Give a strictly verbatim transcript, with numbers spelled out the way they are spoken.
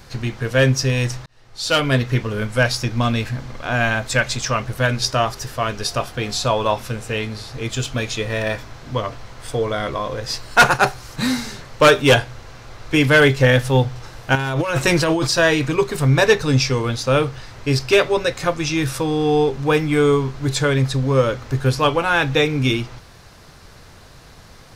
can be prevented. So many people have invested money uh, to actually try and prevent stuff, to find the stuff being sold off and things. It just makes your hair, well, fall out like this. But yeah, be very careful. Uh, one of the things I would say, if you're looking for medical insurance though, is get one that covers you for when you're returning to work. Because like when I had dengue,